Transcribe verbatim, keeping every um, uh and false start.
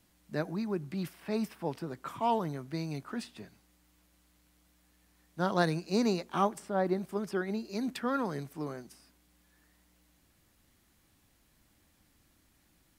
that we would be faithful to the calling of being a Christian. Not letting any outside influence or any internal influence